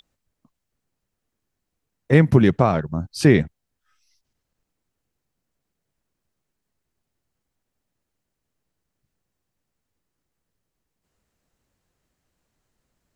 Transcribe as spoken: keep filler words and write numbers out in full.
Empoli e Parma, sì.